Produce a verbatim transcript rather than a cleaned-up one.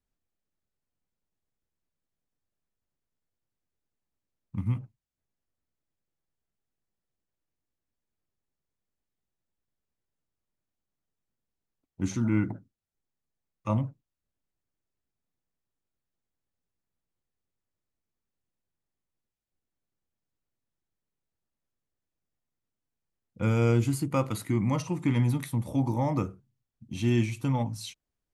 Mhm. Le, ch- le- pardon? Euh, je sais pas, parce que moi je trouve que les maisons qui sont trop grandes, j'ai justement.